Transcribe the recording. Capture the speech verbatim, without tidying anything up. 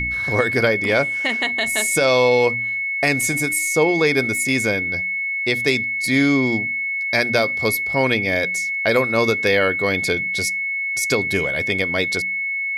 or a good idea. So, and since it's so late in the season, if they do end up postponing it, I don't know that they are going to just still do it. I think it might just